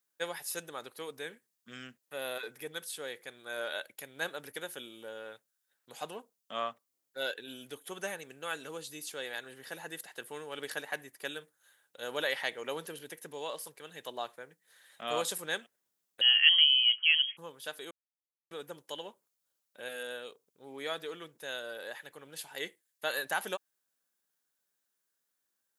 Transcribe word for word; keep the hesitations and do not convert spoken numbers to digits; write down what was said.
كتاب واحد شد مع دكتور قدامي، امم فاتجنبت شويه. كان كان نام قبل كده في المحاضره. اه الدكتور ده يعني من النوع اللي هو شديد شويه، يعني مش بيخلي حد يفتح تليفونه ولا بيخلي حد يتكلم ولا اي حاجه، ولو انت مش بتكتب وراه اصلا كمان هيطلعك، فاهمني؟ آه. فهو شافه نام، هو مش عارف ايه قدام الطلبه، آه ويقعد يقول له انت احنا كنا بنشرح ايه، فانت عارف اللي